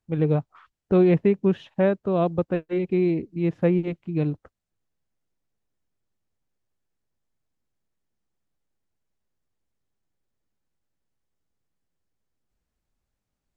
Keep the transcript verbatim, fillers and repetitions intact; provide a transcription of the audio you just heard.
मिलेगा। तो ऐसे ही कुछ है, तो आप बताइए कि ये सही है कि गलत।